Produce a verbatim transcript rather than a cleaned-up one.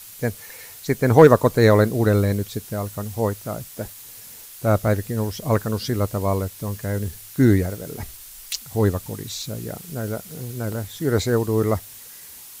Sitten, sitten hoivakoteja olen uudelleen nyt sitten alkanut hoitaa, että tämä päiväkin on alkanut sillä tavalla, että on käynyt Kyyjärvellä hoivakodissa ja näillä, näillä syrjäseuduilla